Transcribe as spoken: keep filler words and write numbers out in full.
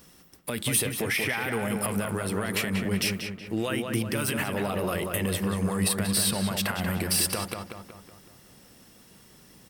like you like said, you foreshadowing said, of that resurrection, resurrection which light, light, he doesn't have a lot of light in his room where he spends so much time and gets stuck